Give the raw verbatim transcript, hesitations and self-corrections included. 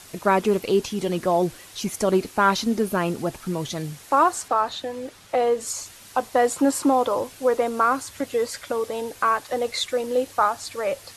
A graduate of A T Donegal, she studied fashion design with promotion. Fast fashion is a business model where they mass produce clothing at an extremely fast rate.